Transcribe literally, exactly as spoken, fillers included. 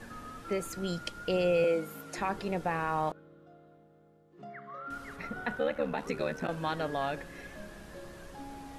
this week is talking about... I feel like I'm about to go into a monologue.